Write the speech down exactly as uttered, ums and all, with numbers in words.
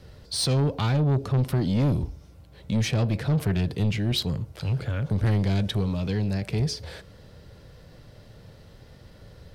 So I will comfort you. You shall be comforted in Jerusalem. Okay. Comparing God to a mother in that case.